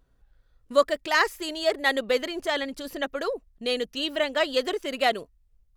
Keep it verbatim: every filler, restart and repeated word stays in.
ఒక class senior నన్ను బెదిరించాలని చూసినప్పుడు నేను తీవ్రంగా ఎదురుతిరిగాను.